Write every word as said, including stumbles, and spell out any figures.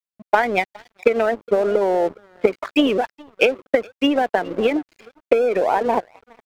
campaña que no es solo festiva, es festiva también, pero a la